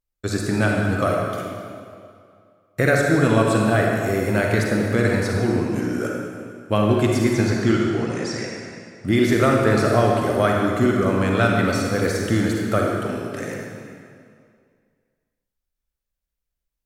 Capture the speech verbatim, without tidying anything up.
Todennäköisesti nähnyt ne kaikki. Eräs kuuden lapsen äiti ei enää kestänyt perheensä hullunmyllyä, vaan lukitsi itsensä kylpyhuoneeseen. Viilsi ranteensa auki ja vaihtui kylpyammeen lämpimässä veressä tyynesti tajuttomuuteen.